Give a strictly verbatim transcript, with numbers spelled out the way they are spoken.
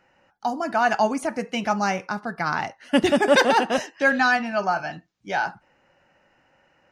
Oh my God. I always have to think. I'm like, I forgot. They're nine and eleven. Yeah.